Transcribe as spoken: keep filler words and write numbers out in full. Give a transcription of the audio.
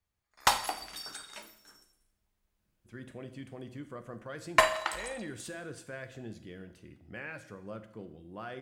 three twenty-two twenty-two for upfront pricing, and your satisfaction is guaranteed. Master Electrical will light